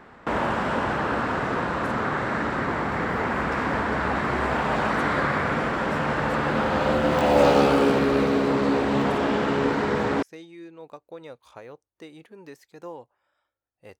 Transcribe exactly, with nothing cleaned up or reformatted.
声優の学校には通っているんですけど、えっ